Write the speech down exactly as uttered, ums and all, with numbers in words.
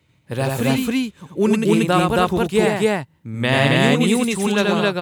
Referee, उन गेंदा पर थूक गया। मैं यूं नहीं छूने लगा।